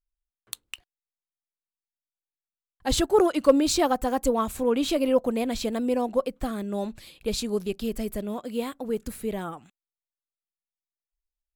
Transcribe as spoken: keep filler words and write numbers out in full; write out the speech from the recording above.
Acukuru ikumi cia gatagati wa bururi ciagĩrĩirwo kũneana ciana mĩrongo ĩtano iria cigũthiĩ kĩhĩtahĩtano gĩa gwĩtubĩra.